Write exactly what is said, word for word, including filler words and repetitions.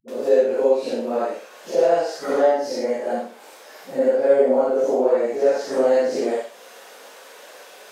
with their devotion by just glancing at them in a very wonderful way, just glancing at